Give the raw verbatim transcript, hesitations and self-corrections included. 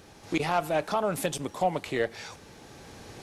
We have uh, Conor and Fintan McCormick here.